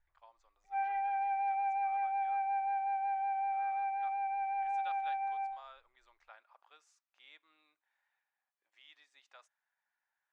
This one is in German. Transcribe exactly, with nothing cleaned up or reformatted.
Raumsonde, das ist ja wahrscheinlich relativ international bei dir. Äh, ja, willst du da vielleicht kurz mal irgendwie so einen kleinen Abriss geben, wie die sich das